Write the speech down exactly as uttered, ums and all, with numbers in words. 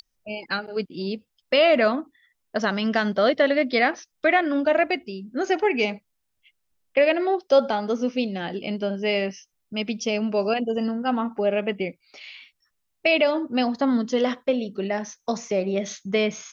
eh, I'm with Eve, pero, o sea, me encantó y todo lo que quieras, pero nunca repetí. No sé por qué. Creo que no me gustó tanto su final, entonces me piché un poco, entonces nunca más pude repetir. Pero me gustan mucho las películas o series de